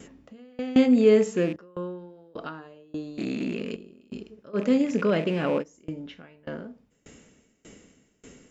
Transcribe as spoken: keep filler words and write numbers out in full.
ten years ago, I oh ten years ago I think I was in China